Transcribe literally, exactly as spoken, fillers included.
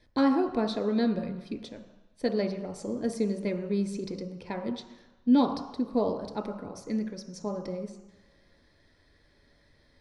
"I hope I shall remember in future," said Lady Russell as soon as they were reseated in the carriage, "not to call at Uppercross in the Christmas holidays."